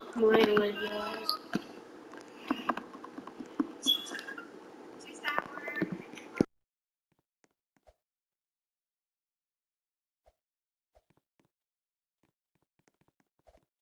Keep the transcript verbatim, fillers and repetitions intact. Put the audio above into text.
Mulai lagi.